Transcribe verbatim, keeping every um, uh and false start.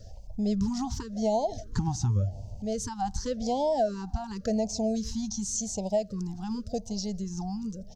Mais bonjour Fabien. Comment ça va ? Mais ça va très bien, euh, à part la connexion Wi-Fi, qu'ici c'est vrai qu'on est vraiment protégé des ondes.